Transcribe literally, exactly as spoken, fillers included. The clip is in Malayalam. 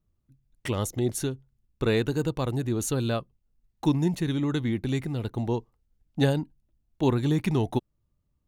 ക്ലാസ്മേറ്റ്സ് പ്രേതകഥ പറഞ്ഞ ദിവസെല്ലാം കുന്നിൻ ചെരിവിലൂടെ വീട്ടിലേക്ക് നടക്കുമ്പോ ഞാൻ പുറകിലേക്ക് നോക്കും.